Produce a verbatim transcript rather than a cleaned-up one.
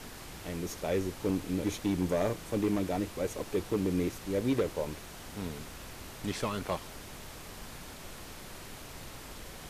eines Reisekunden geschrieben war, von dem man gar nicht weiß, ob der Kunde im nächsten Jahr wiederkommt. Hm. Nicht so einfach.